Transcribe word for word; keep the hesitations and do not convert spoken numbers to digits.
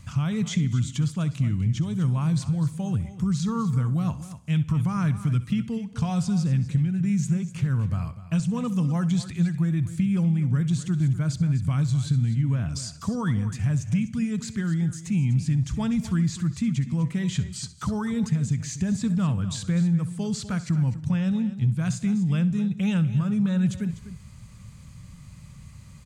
High achievers just like you enjoy their lives more fully, preserve their wealth, and provide for the people, causes, and communities they care about. As one of the largest integrated fee-only registered investment advisors in the U S, Corient has deeply experienced teams in twenty-three strategic locations. Corient has extensive knowledge spanning the full spectrum of planning, investing, lending, and money management.